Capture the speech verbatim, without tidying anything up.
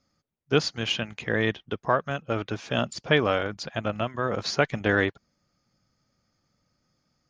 This mission carried Department of Defense payloads and a number of secondary